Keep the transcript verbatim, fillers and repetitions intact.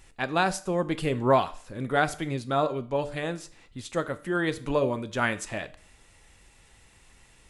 At last Thor became wroth, and grasping his mallet with both hands, he struck a furious blow on the giant's head.